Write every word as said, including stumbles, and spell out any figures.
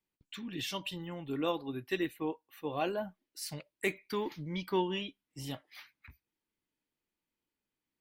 Tous les champignons de l'ordre des Thelephorales sont ectomycorhiziens.